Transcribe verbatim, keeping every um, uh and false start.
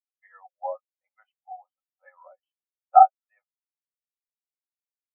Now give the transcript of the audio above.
Shakespeare was English poet and playwright that lived